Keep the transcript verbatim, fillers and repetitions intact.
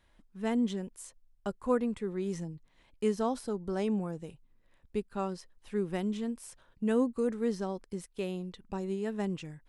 Vengeance, according to reason, is also blameworthy, because through vengeance no good result is gained by the avenger,